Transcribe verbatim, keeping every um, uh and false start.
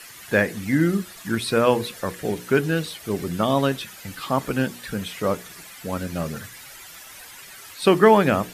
that you yourselves are full of goodness, filled with knowledge, and competent to instruct one another. So growing up,